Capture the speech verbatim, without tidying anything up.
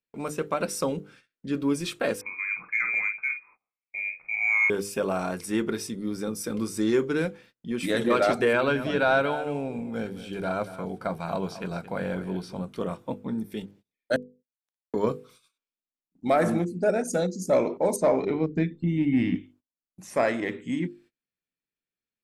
uma separação de duas espécies. Sei lá, a zebra seguiu sendo zebra e os e filhotes dela viraram é, girafa ou cavalo, sei lá qual é a evolução natural, enfim. É. Mas muito interessante, Saulo. Ô, Saulo, eu vou ter que sair aqui